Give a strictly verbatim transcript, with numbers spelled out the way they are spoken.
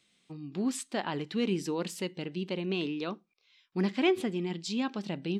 Un boost alle tue risorse per vivere meglio? Una carenza di energia potrebbe